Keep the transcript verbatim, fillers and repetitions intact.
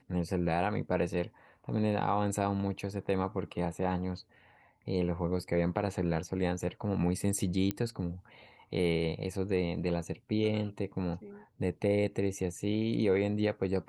en el celular, a mi parecer. También ha avanzado mucho ese tema porque hace años eh, los juegos que habían para celular solían ser como muy sencillitos, como eh, esos de, de la serpiente, como Sí. de Tetris y así, y hoy en día pues ya